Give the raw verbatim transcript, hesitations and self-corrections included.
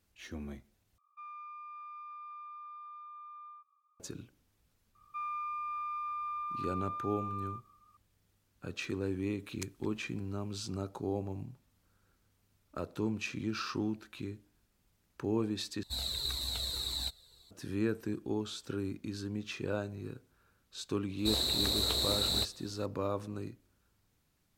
чумы. Я напомню о человеке, очень нам знакомом, о том, чьи шутки, повести, ответы острые и замечания, столь едкие в их важности забавной,